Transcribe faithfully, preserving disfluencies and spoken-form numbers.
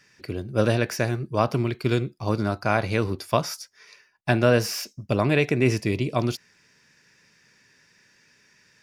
Dat wil eigenlijk zeggen, watermoleculen houden elkaar heel goed vast. En dat is belangrijk in deze theorie, anders